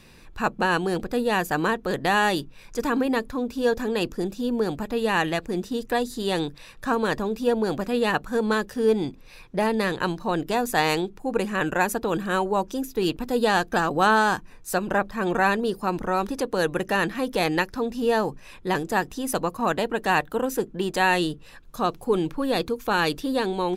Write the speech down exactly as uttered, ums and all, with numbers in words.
ผับบาร์เมืองพัทยาสามารถเปิดได้จะทำให้นักท่องเที่ยวทั้งในพื้นที่เมืองพัทยาและพื้นที่ใกล้เคียงเข้ามาท่องเที่ยวเมืองพัทยาเพิ่มมากขึ้นด้านนางอำพรแก้วแสงผู้บริหารร้านสโตนเฮาส์ Walking Street พัทยากล่าวว่าสำหรับทางร้านมีความพร้อมที่จะเปิดบริการให้แก่นักท่องเที่ยวหลังจากที่สบคได้ประกาศก็รู้สึกดีใจขอบคุณผู้ใหญ่ทุกฝ่ายที่ยังมอง